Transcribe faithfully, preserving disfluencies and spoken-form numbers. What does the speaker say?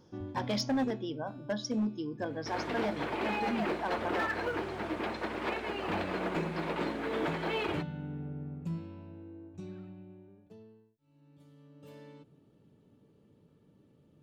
Aquesta negativa va ser motiu del desastre llamí que es va a la parròquia.